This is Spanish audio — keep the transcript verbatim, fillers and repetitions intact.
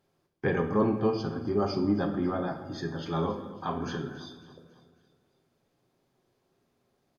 pero pronto se retiró a su vida privada y se trasladó a Bruselas.